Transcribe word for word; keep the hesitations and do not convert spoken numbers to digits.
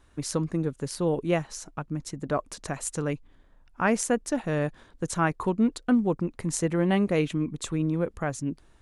Something of the sort, yes, admitted the doctor testily. I said to her that I couldn't and wouldn't consider an engagement between you at present,